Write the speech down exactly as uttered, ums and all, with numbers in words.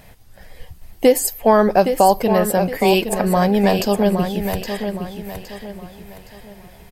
This form of this volcanism form of creates volcanism a monumental creates relief. A monumental relief.